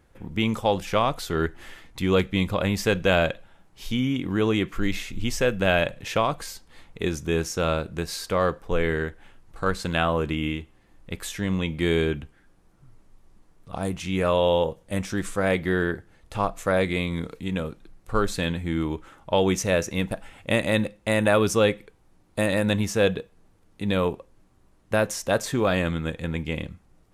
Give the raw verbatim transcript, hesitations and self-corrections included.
being called Shocks, or do you like being called? And he said that he really appreciate. He said that Shocks is this uh, this star player personality, extremely good I G L entry fragger, top fragging, you know, person who always has impact. And and, and I was like, and, and then he said, you know, that's that's who I am in the in the game.